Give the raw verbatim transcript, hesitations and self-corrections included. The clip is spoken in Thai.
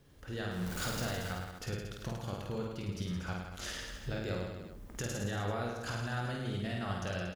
พยายามเข้าใจครับเธอต้องขอโทษจริงๆครับแล้วเดี๋ยวจะสัญญาว่าครั้งหน้าไม่มีแน่นอนจะ